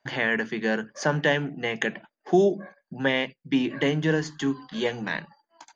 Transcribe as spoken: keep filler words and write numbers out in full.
haired figure, sometimes naked, who may be dangerous to young men.